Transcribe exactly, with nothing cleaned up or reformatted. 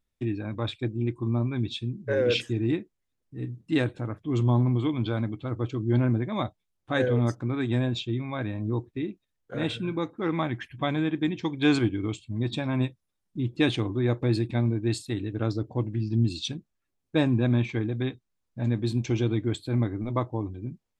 Yani başka dili kullandığım için e, iş Evet, gereği e, diğer tarafta uzmanlığımız olunca hani bu tarafa çok yönelmedik ama Python evet. hakkında da genel şeyim var yani yok değil. Ben şimdi Aha, bakıyorum hani kütüphaneleri beni çok cezbediyor dostum. Geçen hani ihtiyaç oldu yapay zekanın da desteğiyle biraz da kod bildiğimiz için ben de hemen şöyle bir yani bizim çocuğa da göstermek adına bak oğlum dedim.